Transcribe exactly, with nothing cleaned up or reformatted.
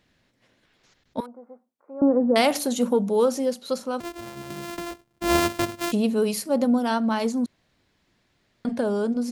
Onde existiam exércitos de robôs e as pessoas falavam isso vai demorar mais uns anos.